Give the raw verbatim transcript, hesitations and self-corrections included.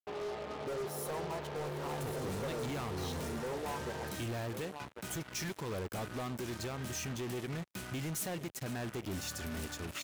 There is so much more content. İyi anlamalı. İleride Türkçülük olarak adlandıracağım düşüncelerimi bilimsel bir temelde geliştirmeye çalıştım.